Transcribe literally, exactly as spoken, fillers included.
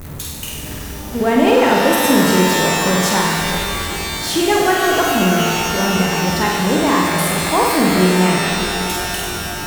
Wane ne Augustin Jeje Okocha? Shi ɗan ƙwallon ƙafa ne wanda ya taka leda a gasar kofin duniya.